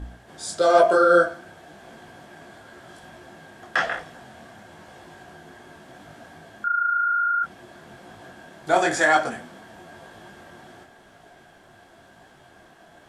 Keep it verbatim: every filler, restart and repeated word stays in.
stopper, nothing's happening.